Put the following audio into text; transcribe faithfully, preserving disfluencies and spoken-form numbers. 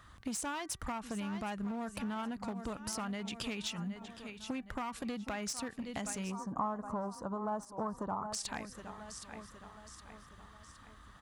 Besides profiting by the more canonical books on education, we profited by certain essays and articles of a less orthodox type.